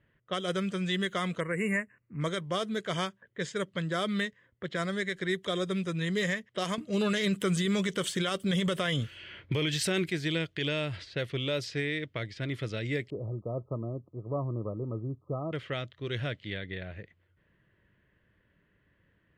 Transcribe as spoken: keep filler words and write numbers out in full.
कल अदम तंजीमें काम कर रही हैं, मगर बाद में कहा कि सिर्फ पंजाब में पचानवे के करीब कल अदम तंजीमें हैं, ताहम उन्होंने इन तंजीमों की तफसीलात नहीं बताई। बलूचिस्तान के ज़िला किला सैफुल्लाह से पाकिस्तानी फ़ज़ाइया के अहलकार समेत अगवा होने वाले मज़ीद चार अफराद को रिहा किया गया है।